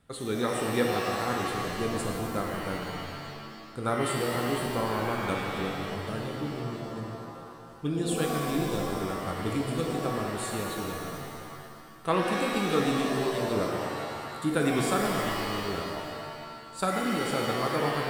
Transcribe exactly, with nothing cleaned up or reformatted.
Sudah langsung dia mengatakan sudah dia bisa buta katanya. Kenapa sudah lalu setahun dan kegelapan matanya itu menyesuaikan diri dengan kegelapan. Begitu juga kita manusia sudah. Kalau kita tinggal di lingkungan yang gelap, kita dibesarkan di lingkungan gelap. Sadar nggak sadar mata-mata